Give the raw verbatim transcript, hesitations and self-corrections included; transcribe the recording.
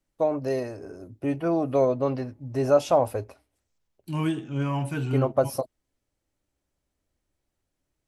Dans des, plutôt dans, dans des, des achats, en fait, Oui, euh, en fait, qui je, n'ont pas de sens.